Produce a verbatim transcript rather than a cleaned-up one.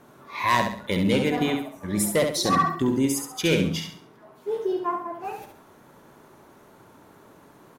had a negative reception to this change.